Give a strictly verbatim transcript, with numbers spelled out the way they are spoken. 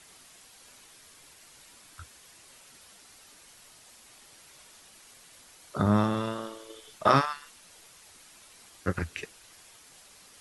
あー、あー、なんだっけ。